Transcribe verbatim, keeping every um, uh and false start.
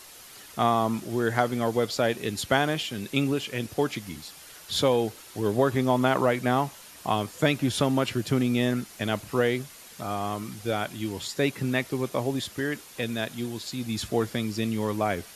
Um, we're having our website in Spanish and English and Portuguese. So we're working on that right now. Um, thank you so much for tuning in, and I pray um, that you will stay connected with the Holy Spirit and that you will see these four things in your life.